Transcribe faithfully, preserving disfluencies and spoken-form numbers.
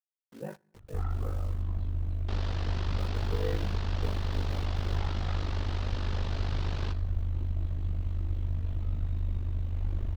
left as well.